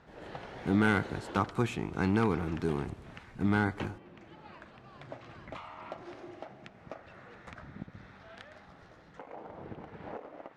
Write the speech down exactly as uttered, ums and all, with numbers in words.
America, stop pushing. I know what I'm doing. America.